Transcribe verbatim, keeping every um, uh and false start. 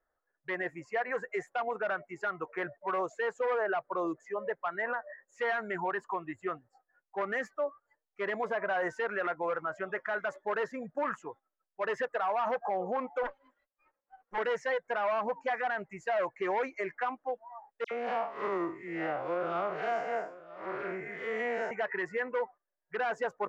beneficiarios, estamos garantizando que el proceso de la producción de panela sea en mejores condiciones. Con esto queremos agradecerle a la Gobernación de Caldas por ese impulso, por ese trabajo conjunto, por ese trabajo que ha garantizado que hoy el campo siga creciendo. Gracias por